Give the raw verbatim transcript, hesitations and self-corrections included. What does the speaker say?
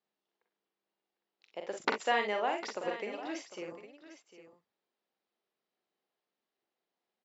Это специальный лайк, чтобы ты не грустил.